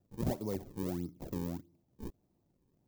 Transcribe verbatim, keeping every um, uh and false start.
Right the way through to